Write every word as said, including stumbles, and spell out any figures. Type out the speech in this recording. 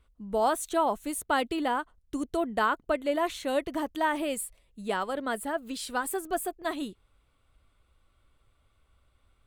बॉसच्या ऑफिस पार्टीला तू तो डाग पडलेला शर्ट घातला आहेस यावर माझा विश्वासच बसत नाही.